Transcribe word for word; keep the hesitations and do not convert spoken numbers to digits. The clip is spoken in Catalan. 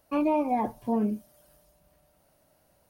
Cara de pont.